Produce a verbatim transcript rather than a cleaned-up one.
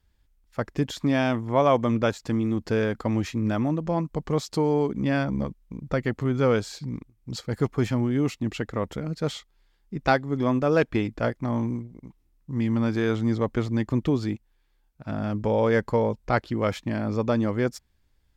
faktycznie wolałbym dać te minuty komuś innemu, no bo on po prostu nie, no tak jak powiedziałeś, swojego poziomu już nie przekroczy, chociaż i tak wygląda lepiej, tak? No, miejmy nadzieję, że nie złapie żadnej kontuzji, bo jako taki właśnie zadaniowiec